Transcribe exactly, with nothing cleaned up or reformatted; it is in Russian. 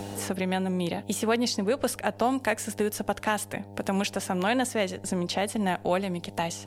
в современном мире. И сегодняшний выпуск о том, как создаются подкасты, потому что со мной на связи замечательная Оля Микитась.